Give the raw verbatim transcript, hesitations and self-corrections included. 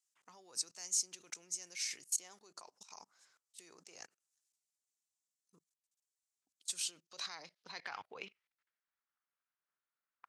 然后我就担心这个中间的时间会搞不好，就有点就是不太不太敢回。